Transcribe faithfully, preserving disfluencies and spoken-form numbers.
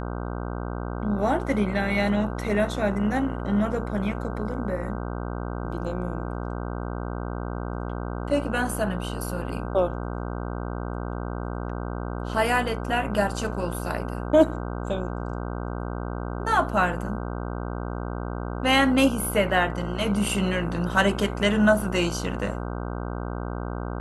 Vardır illa yani o telaş halinden onlar da paniğe kapılır be. Bilemiyorum. Peki ben sana bir şey sorayım. Sor. Hayaletler gerçek olsaydı Evet. ne yapardın? Veya ne hissederdin, ne düşünürdün, hareketleri nasıl değişirdi?